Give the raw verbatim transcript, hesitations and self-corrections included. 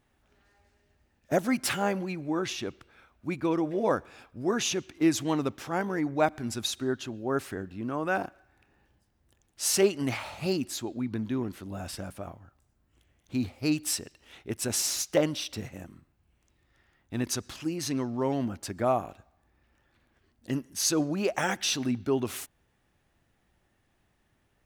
Every time we worship, we go to war. Worship is one of the primary weapons of spiritual warfare. Do you know that? Satan hates what we've been doing for the last half hour. He hates it. It's a stench to him. And it's a pleasing aroma to God. And so we actually build a